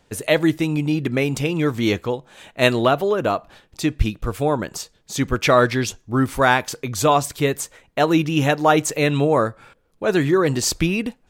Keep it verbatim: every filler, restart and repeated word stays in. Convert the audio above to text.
It's everything you need to maintain your vehicle and level it up to peak performance. Superchargers, roof racks, exhaust kits, L E D headlights, and more. Whether you're into speed,